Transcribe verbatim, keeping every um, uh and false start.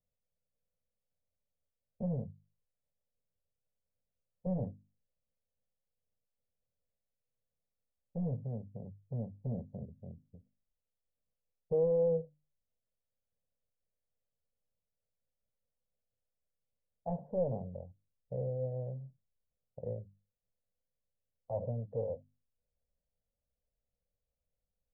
うん、うん、うん、うん、うん、うん、うん、うん、うん。へえ、あ、そうなんだ。へえ、え、あ、本当。